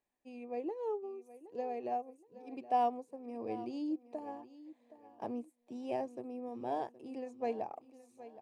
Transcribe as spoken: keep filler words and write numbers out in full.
y bailábamos, le bailábamos, invitábamos a mi abuelita, a mis tías, a mi mamá y les bailábamos.